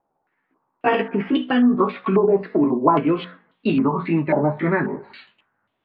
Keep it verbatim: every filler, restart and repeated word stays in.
Participan dos clubes uruguayos y dos internacionales.